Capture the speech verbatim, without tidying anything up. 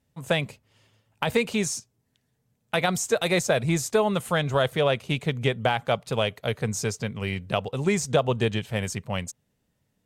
don't think, I think he's, like I'm still, like I said, he's still in the fringe where I feel like he could get back up to like a consistently double, at least double digit fantasy points